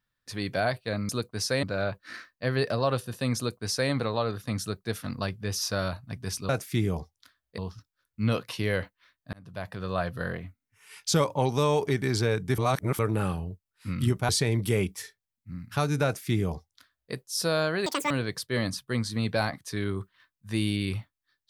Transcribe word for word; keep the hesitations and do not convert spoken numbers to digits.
to be back and look the same. Uh, every a lot of the things look the same, but a lot of the things look different. Like this, uh, like this little, that feel. little nook here at the back of the library. So, although it is a different for now, mm. you pass the same gate. Mm. How did that feel? It's a really transformative experience. It brings me back to the